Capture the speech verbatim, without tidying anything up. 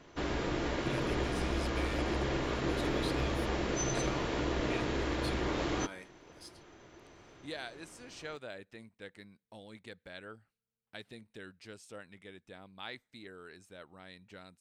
Yeah, this is a show that I think that can only get better. I think they're just starting to get it down. My fear is that Rian Johnson